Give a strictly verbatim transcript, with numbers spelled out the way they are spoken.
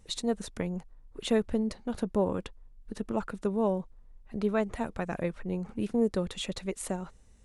pushed another spring, which opened, not a board, but a block of the wall, and he went out by that opening, leaving the door to shut of itself.